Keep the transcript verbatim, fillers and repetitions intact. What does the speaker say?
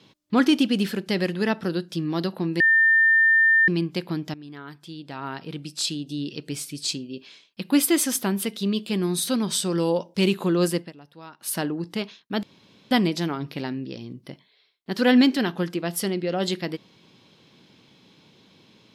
Molti tipi di frutta e verdura prodotti in modo convenzionalmente contaminati da erbicidi e pesticidi, e queste sostanze chimiche non sono solo pericolose per la tua salute, ma danneggiano anche l'ambiente. Naturalmente una coltivazione biologica